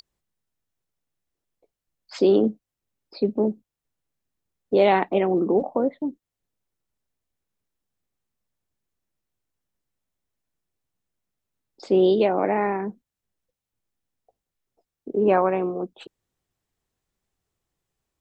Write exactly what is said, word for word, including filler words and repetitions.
Sí, sí, pues. Y era, era un lujo eso. Sí, y ahora, y ahora hay mucho.